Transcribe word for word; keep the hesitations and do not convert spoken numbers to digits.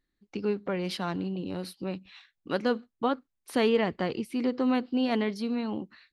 इतनी कोई परेशानी नहीं है उसमें। मतलब बहुत सही रहता है, इसीलिए तो मैं इतनी एनर्जी में हूँ।